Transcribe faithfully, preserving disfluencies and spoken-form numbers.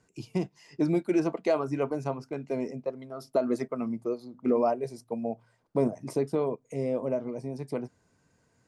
Y es muy curioso porque además si lo pensamos que en, te- en términos tal vez económicos globales, es como, bueno, el sexo eh, o las relaciones sexuales